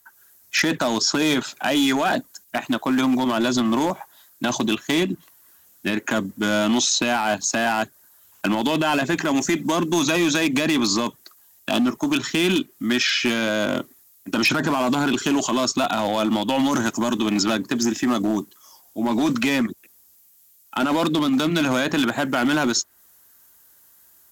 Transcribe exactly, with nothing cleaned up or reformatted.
شتاء وصيف اي وقت احنا كل يوم جمعة لازم نروح ناخد الخيل، نركب نص ساعة ساعة. الموضوع ده على فكرة مفيد برضو زيه زي الجري بالظبط، لان ركوب الخيل مش انت مش راكب على ظهر الخيل وخلاص، لا هو الموضوع مرهق برضو بالنسبة لك، بتبذل فيه مجهود ومجهود جامد. انا برضو من ضمن الهوايات اللي بحب اعملها بس